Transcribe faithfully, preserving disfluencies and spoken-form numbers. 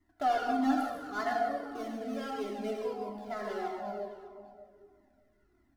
Terminus भारतको केन्द्रीय रेलवेको मुख्यालय हो।